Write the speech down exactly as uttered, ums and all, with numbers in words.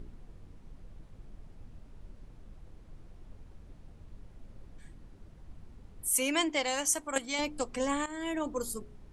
Sí, me enteré de ese proyecto, claro, por supuesto.